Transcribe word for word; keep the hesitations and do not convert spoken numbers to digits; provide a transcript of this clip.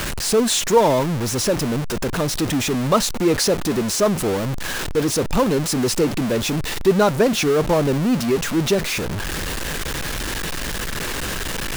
So strong was the sentiment that the Constitution must be accepted in some form that its opponents in the State Convention did not venture upon immediate rejection.